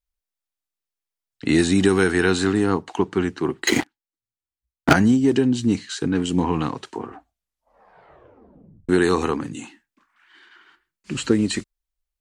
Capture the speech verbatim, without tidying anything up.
Jezídové vyrazili a obklopili Turky. Ani jeden z nich se nevzmohl na odpor. Byli ohromeni. Důstojníci